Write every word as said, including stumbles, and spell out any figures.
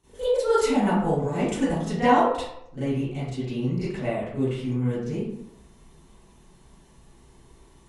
Things will turn up all right, without a doubt, Lady Enterdean declared good-humouredly.